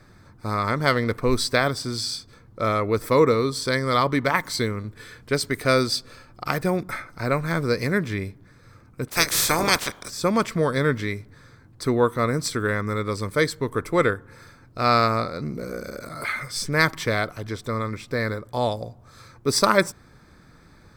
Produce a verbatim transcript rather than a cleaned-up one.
Uh, I'm having to post statuses uh, with photos saying that I'll be back soon, just because I don't I don't have the energy. It takes so much so much more energy to work on Instagram than it does on Facebook or Twitter. Uh, and, uh, Snapchat, I just don't understand at all. Besides,